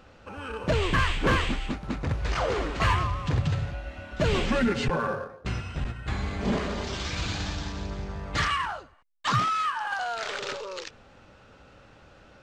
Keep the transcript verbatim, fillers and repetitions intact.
Finish her!